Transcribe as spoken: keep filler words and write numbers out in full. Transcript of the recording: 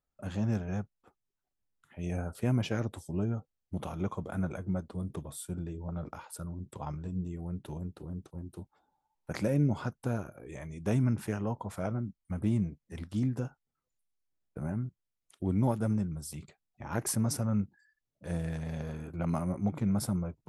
اغاني الراب هي فيها مشاعر طفوليه متعلقه بانا الاجمد وانتوا باصين لي وانا الاحسن وانتوا عامليني وانتوا وانتوا وانتوا وانتوا. فتلاقي انه حتى يعني دايما في علاقه فعلا ما بين الجيل ده، تمام، والنوع ده من المزيكا. يعني عكس مثلا آه لما ممكن مثلا ما